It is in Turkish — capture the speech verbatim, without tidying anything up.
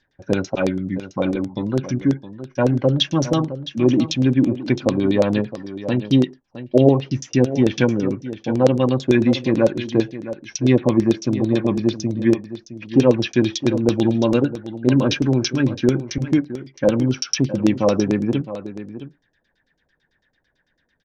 sahibim büyük ihtimalle bu konuda. Çünkü yani danışmasam böyle içimde bir ukde kalıyor. Yani sanki o hissiyatı yaşamıyorum. Onların bana söylediği şeyler işte şunu yapabilirsin, bunu yapabilirsin gibi fikir alışverişlerinde bulunmaları benim aşırı hoşuma gidiyor. Çünkü yani bunu şu şekilde ifade edebilirim.